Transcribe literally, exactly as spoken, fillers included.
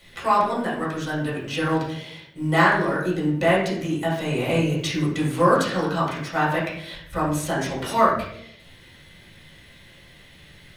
problem that Representative Gerald Nadler even begged the F A A to divert helicopter traffic from Central Park.